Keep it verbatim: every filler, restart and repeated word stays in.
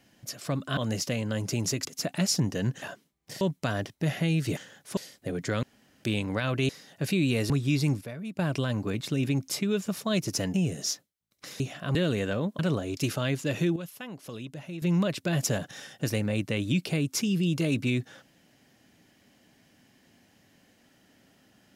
From on this day in nineteen sixty to Essendon for bad behaviour. They were drunk, being rowdy. A few years were using very bad language, leaving two of the flight attendants. And earlier though, Adelaide eighty-five, the Who were thankfully behaving much better as they made their U K T V debut